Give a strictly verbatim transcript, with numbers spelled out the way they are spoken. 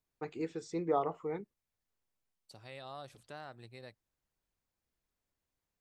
لك ايه في الصين بيعرفوا يعني. صحيح، اه شفتها قبل كده.